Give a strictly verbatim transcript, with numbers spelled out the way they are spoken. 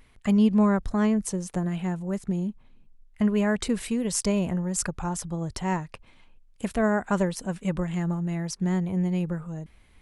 I need more appliances than I have with me, and we are too few to stay and risk a possible attack if there are others of Ibrahim Omer's men in the neighborhood.